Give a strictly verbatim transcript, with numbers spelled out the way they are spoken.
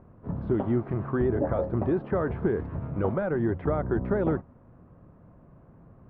so you can create a custom discharge fit, no matter your truck or trailer.